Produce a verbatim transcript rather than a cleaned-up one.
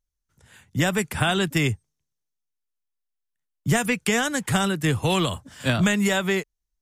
Jeg vil kalde det... Jeg vil gerne kalde det huller, ja. Men jeg vil